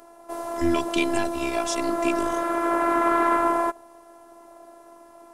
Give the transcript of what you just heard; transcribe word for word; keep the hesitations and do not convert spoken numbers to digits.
Lo que nadie ha sentido.